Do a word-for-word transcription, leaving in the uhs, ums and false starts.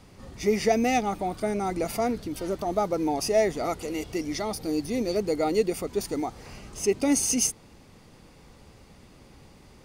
J'ai jamais rencontré un anglophone qui me faisait tomber en bas de mon siège. Ah, quelle intelligence, c'est un dieu, il mérite de gagner deux fois plus que moi. C'est un système.